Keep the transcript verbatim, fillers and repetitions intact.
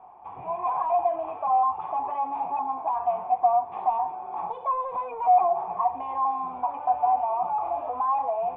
Kaya ay kami nito, siyempre may naghamon sa akin. Ito, siya. Itong lugar na to. At merong makipag ano, tumali.